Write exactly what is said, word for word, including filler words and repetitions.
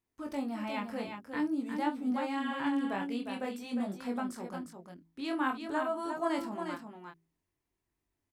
फोथायनो हायाखै आंनि बिदा-फंबायआ आंनि बागै बेबायदि नंखाय बांसावगोन। बेयो माब्लाबाबो गनायथाव नङा।